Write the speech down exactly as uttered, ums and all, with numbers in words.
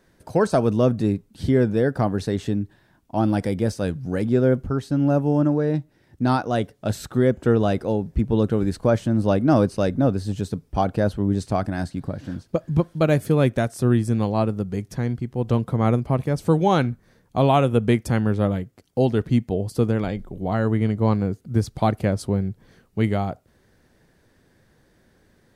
Of course, I would love to hear their conversation on like, I guess, like regular person level in a way. Not like a script or like, oh, people looked over these questions. Like, no, it's like, no, this is just a podcast where we just talk and ask you questions. But but but I feel like that's the reason a lot of the big time people don't come out of the podcast. For one, a lot of the big timers are like older people. So they're like, why are we going to go on a, this podcast when we got